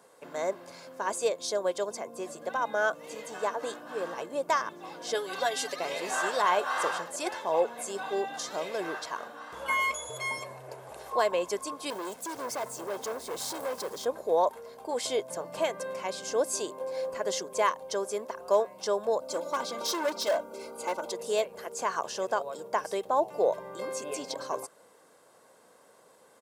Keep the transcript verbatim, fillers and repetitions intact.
们发现，身为中产阶级的爸妈，经济压力越来越大，生育乱世的感觉袭来，走上街头几乎成了日常。外媒就近距离记录下几位中学示威者的生活，故事从 Kent 开始说起。他的暑假周间打工，周末就化身示威者。采访这天，他恰好收到一大堆包裹，引起记者好奇。